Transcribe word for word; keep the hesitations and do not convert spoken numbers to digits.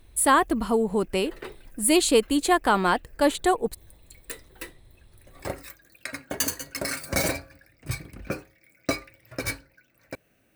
सात भाऊ होते, जे शेतीच्या कामात कष्ट उपसत.